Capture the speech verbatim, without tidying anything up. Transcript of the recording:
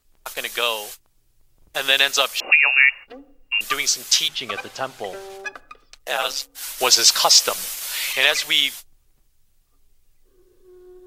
not gonna go, and then ends up doing some teaching at the temple, as was his custom. And as we